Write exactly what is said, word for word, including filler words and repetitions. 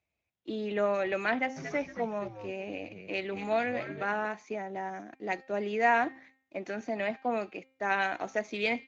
Y lo, lo más gracioso es como que el humor va hacia la, la actualidad, entonces no es como que está, o sea, si bien